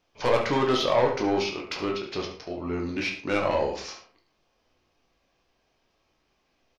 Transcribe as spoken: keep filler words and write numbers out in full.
Reparatur des Autos tritt das Problem nicht mehr auf.